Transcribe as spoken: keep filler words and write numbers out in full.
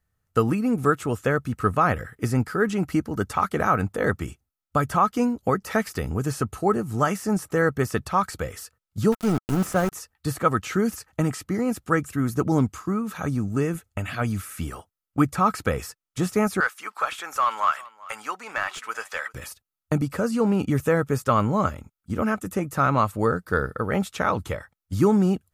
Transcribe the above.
The leading virtual therapy provider is encouraging people to talk it out in therapy. By talking or texting with a supportive licensed therapist at Talkspace, you'll gain insights, discover truths, and experience breakthroughs that will improve how you live and how you feel. With Talkspace, just answer a few questions online, and you'll be matched with a therapist. And because you'll meet your therapist online, you don't have to take time off work or arrange childcare. You'll meet